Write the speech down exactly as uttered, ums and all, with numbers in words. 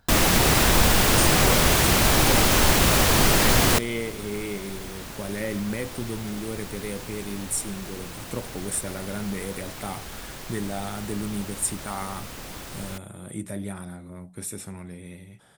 e, e qual è il metodo migliore per, per il singolo. Purtroppo questa è la grande realtà della, dell'università eh, italiana. Queste sono le